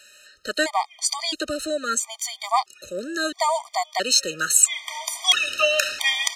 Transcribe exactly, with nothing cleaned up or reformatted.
例えばストリートパフォーマンスについてはこんな歌を歌ったりしています。